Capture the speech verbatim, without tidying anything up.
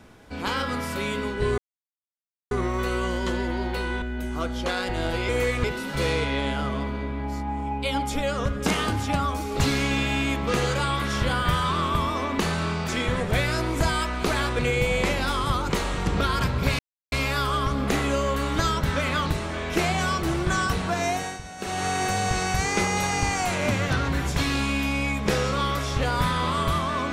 Haven't seen the world, how China expands until tension deeper on Sean. Two hands are grabbing it, but I can't do nothing, can't do nothing. It's deeper on Sean.